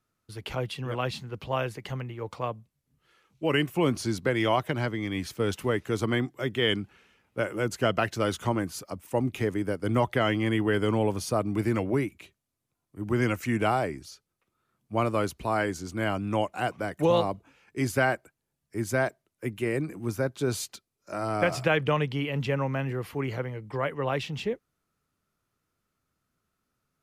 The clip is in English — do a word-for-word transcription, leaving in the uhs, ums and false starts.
as a coach in yep. relation to the players that come into your club. What influence is Benny Ikin having in his first week? Because, I mean, again, that, let's go back to those comments from Kevy that they're not going anywhere, then all of a sudden within a week, within a few days, one of those players is now not at that club. Well, is that, is that again, was that just... Uh, that's Dave Donaghy and General Manager of Footy having a great relationship.